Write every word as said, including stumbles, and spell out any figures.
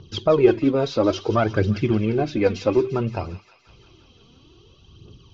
pal·liatives a les comarques gironines i en salut mental.